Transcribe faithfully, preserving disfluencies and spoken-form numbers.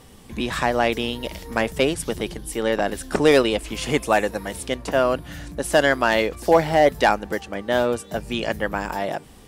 be highlighting my face with a concealer that is clearly a few shades lighter than my skin tone, the center of my forehead, down the bridge of my nose, a V under my eye up